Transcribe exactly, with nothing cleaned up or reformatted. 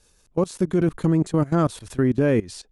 What's the good of coming to a house for three days